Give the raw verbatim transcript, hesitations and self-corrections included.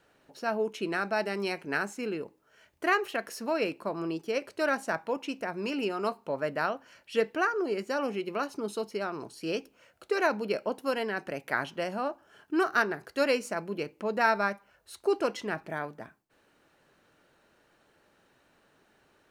obsahu či nabádania k násiliu. Trump však svojej komunite, ktorá sa počíta v miliónoch, povedal, že plánuje založiť vlastnú sociálnu sieť, ktorá bude otvorená pre každého, no a na ktorej sa bude podávať skutočná pravda.